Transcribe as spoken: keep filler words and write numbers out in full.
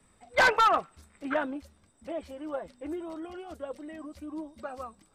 Jàngbọ̀n ìyá mi bẹ́ẹ̀ ṣe rí wa ẹ̀ èmi ló lórí ọ̀dọ̀ abúlé irú ti rú gbà wá